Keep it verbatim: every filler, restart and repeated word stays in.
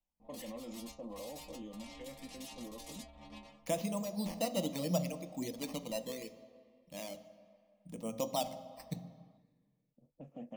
Porque no les gusta el brócoli, yo no sé, ¿a ti te gusta el brócoli? Casi no me gusta, pero yo me imagino que cubierto de chocolate, eh, de pronto pasa.